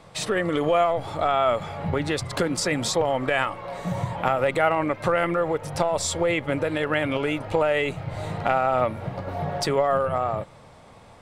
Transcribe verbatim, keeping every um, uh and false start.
Extremely well. Uh, we just couldn't seem to slow them down. Uh, they got on the perimeter with the toss sweep, and then they ran the lead play um, to our uh,